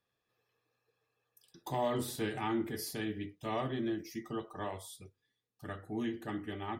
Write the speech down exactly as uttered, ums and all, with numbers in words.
Colse anche sei vittorie nel ciclocross, tra cui il campionato